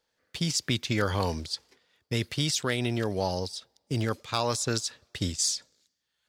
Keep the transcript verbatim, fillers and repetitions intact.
Peace be to your homes. May peace reign in your walls, in your palaces, peace.